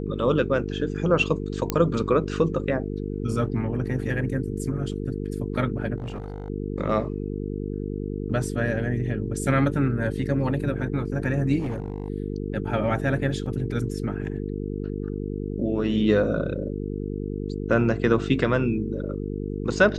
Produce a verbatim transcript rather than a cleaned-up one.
انا اقول لك بقى، انت شايف حلو عشان خاطر بتفكرك بذكريات طفولتك يعني. بالظبط، ما بقول لك هي في اغاني كده انت بتسمعها عشان خاطر بتفكرك بحاجات مش اكتر. اه. بس فهي اغاني دي حلوه، بس انا عامه في كام اغنيه كده بالحاجات اللي قلت لك عليها دي هبقى ابعتها لك يعني عشان خاطر انت لازم تسمعها يعني. واستنى كده، وفي كمان، بس انا